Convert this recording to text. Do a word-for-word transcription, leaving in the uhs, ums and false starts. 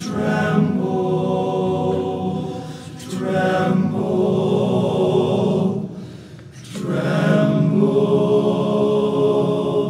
Tremble, tremble, tremble.